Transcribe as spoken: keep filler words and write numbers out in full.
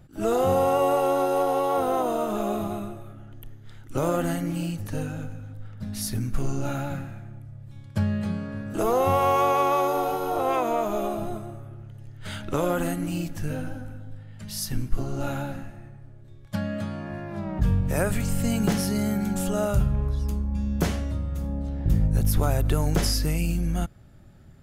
Lord, Lord, I need the simple life. Lord, Lord, I need the simple life. Everything is in flux, that's why I don't say much.